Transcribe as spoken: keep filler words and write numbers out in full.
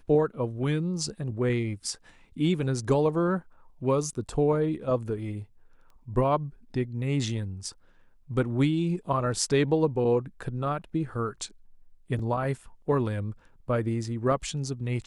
sport of winds and waves, even as Gulliver was the toy of the Brobdingnagians. But we, on our stable abode, could not be hurt in life or limb by these eruptions of nature.